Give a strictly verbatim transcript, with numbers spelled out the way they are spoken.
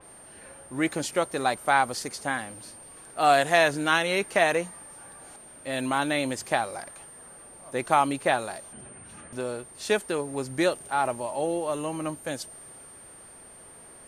reconstructed like five or six times. Uh, it has ninety-eight Caddy, and my name is Cadillac. They call me Cadillac. The shifter was built out of an old aluminum fence.